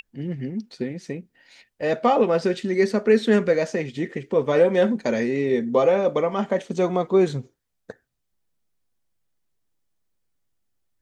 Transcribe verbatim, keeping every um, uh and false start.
Uhum, sim, sim. É, Paulo, mas eu te liguei só pra isso mesmo, pegar essas dicas. Pô, valeu mesmo, cara. E bora, bora marcar de fazer alguma coisa.